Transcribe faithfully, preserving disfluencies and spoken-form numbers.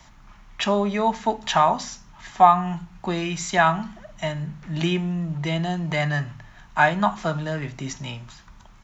Chong You Fook Charles, Fang Guixiang, and Lim Denan Denon are you not familiar with these names?